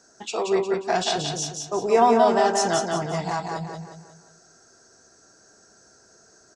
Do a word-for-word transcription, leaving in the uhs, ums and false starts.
Natural repercussions, but we all know that's not going to happen.